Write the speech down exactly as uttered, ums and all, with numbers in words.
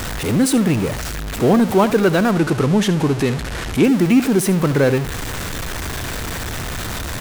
என்ன சொல்றீங்க? போன குவார்ட்டர்ல தானே அவருக்கு ப்ரமோஷன் கொடுத்தேன், ஏன் திடீர்னு ரிசைன் பண்றாரு?